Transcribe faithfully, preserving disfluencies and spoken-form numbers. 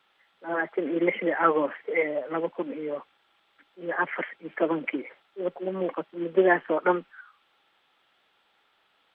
labaatan iyo lixdii agost ee laba kun iyo iyo afar iyo tobankii sida kuma muuqato muddadaas oo dhan